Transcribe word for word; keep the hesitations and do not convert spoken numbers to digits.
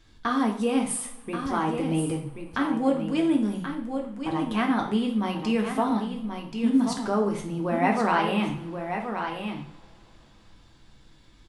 Ah, yes, replied ah, yes, the maiden. I would maiden. willingly, I would willingly, but I cannot leave my but dear fawn. Leave my dear he fawn. must go with me wherever I am. Wherever I am.